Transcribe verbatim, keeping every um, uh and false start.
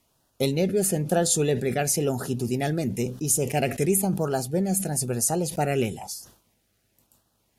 El nervio central suele plegarse longitudinalmente y se caracterizan por las venas transversales paralelas.